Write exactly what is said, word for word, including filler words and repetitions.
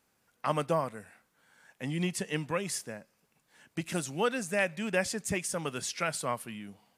I'm a daughter. And you need to embrace that. Because what does that do? That should take some of the stress off of you.